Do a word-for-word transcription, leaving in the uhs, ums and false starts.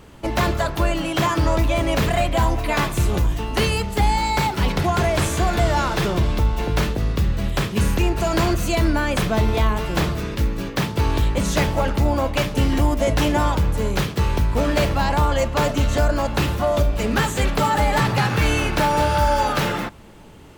Intanto a quelli là non gliene frega un cazzo di te, ma il cuore è sollevato, l'istinto non si è mai sbagliato. E c'è qualcuno che ti illude di notte con le parole, poi di giorno ti fotte. Ma se il cuore l'ha capito,